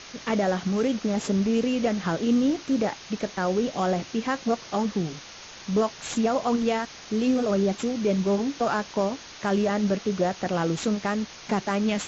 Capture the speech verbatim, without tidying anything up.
adalah muridnya sendiri dan hal ini tidak diketahui oleh pihak Bok Ong Hu. Bok Xiao Ong Ya, Ling Loyacu dan Gong Toako, kalian bertiga terlalu sungkan, katanya